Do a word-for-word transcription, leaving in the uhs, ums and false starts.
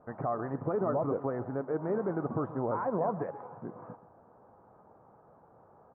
in Calgary, and he played hard for the Flames, and it, it made him into the person he was. I loved it.